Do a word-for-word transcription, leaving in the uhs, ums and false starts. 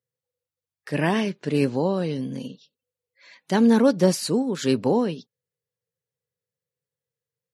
Край привольный, там народ досужий, бой.